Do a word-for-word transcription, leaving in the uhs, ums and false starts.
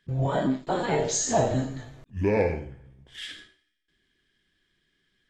one five seven. Lounge.